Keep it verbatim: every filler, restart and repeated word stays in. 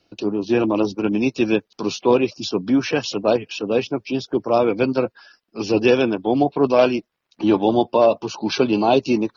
oziroma razbremeniti v prostorih, ki so bivše, sedaj, sedajšnje občinske uprave, vendar zadeve ne bomo prodali, jo bomo pa poskušali najti nek